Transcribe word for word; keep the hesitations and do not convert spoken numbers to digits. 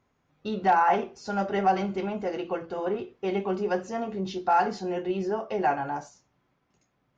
I Dai sono prevalentemente agricoltori e le coltivazioni principali sono il riso e l'ananas.